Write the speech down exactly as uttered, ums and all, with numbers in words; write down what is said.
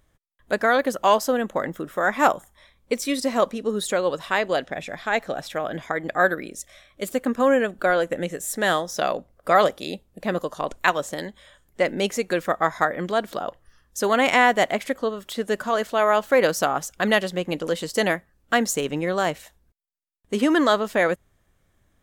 But garlic is also an important food for our health. It's used to help people who struggle with high blood pressure, high cholesterol, and hardened arteries. It's the component of garlic that makes it smell so garlicky, a chemical called allicin, that makes it good for our heart and blood flow. So when I add that extra clove to the cauliflower Alfredo sauce, I'm not just making a delicious dinner, I'm saving your life. The human love affair with